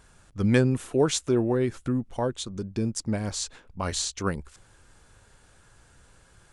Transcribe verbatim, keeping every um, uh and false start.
The men forced their way through parts of the dense mass by strength.